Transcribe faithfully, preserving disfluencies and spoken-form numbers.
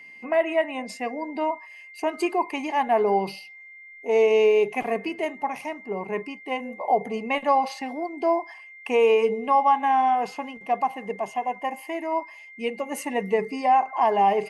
primaria ni en segundo. Son chicos que llegan a los... Eh, que repiten, por ejemplo, repiten o primero o segundo, que no van a, son incapaces de pasar a tercero y entonces se les desvía a la F